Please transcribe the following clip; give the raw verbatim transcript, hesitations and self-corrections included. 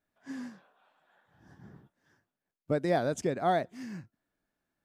But yeah, that's good. All right.